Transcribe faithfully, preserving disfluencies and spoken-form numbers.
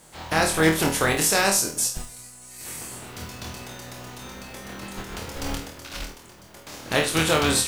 Has framed some trained assassins. I just wish I was